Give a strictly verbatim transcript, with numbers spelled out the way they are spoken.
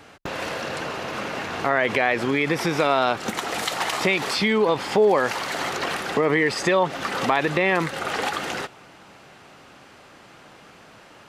All right, guys, we this is uh, take two of four. We're over here still by the dam.